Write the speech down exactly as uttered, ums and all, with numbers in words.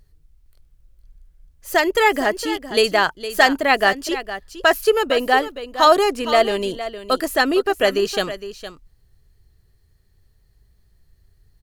సంత్రాగాఛీ లేదా సంత్రాగాచ్చి పశ్చిమ బెంగాల్, హౌరా జిల్లాలోని ఒక సమీప ప్రదేశం.